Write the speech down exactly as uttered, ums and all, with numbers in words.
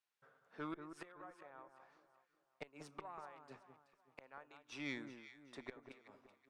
who is there right now, and he's blind, and I need you to go heal him.